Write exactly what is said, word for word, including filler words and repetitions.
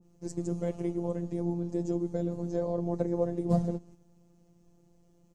इसकी जो बैटरी की वारंटी है वो मिलती है जो भी पहले हो जाए। और मोटर की वारंटी की बात करें